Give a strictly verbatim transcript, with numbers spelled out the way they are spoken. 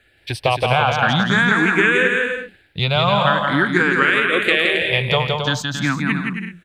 Just stop just and ask, are you good? Are we good? You know? You know? You're good, right? Okay. And don't, don't just, you know,